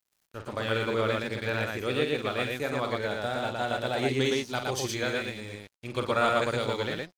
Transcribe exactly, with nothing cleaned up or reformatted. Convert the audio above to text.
los compañeros de Cope Valencia que empiezan a decir, oye, que el Valencia no va a querer tal, tal, tal, tal, ahí veis la posibilidad de incorporar a Parejo de Coquelin.